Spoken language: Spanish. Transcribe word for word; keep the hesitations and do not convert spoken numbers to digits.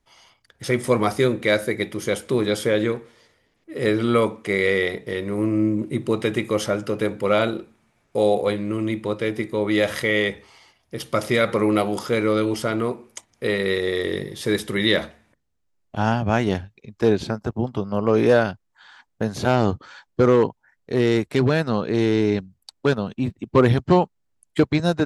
Esa información que hace que tú seas tú, yo sea yo, es lo que en un hipotético salto temporal o en un hipotético viaje espacial por un agujero de gusano eh, se destruiría. Ah, vaya, interesante punto, no lo había pensado, pero eh, qué bueno. Eh, bueno, y, y, por ejemplo, ¿qué opinas de